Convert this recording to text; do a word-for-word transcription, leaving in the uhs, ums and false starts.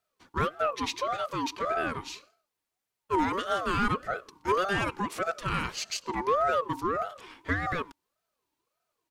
Right now, just checking out those coordinates. I'm inadequate. I'm inadequate for the tasks that are being done before me. Here you go.